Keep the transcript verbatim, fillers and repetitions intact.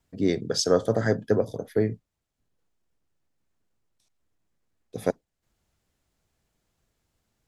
جيم، بس لو اتفتحت بتبقى خرافية. انت فاهم؟